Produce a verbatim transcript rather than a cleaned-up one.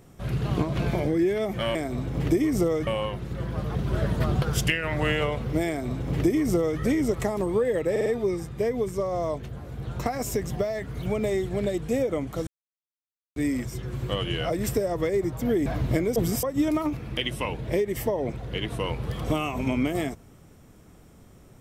Oh, oh yeah? Uh, man, these are... Uh, steering wheel. Man, these are these are kind of rare. They was they was uh, classics back when they when they did them. Cause these. Oh yeah. I used to have an eighty-three, and this was what year now? eighty-four. eighty-four. eighty-four. Oh my man.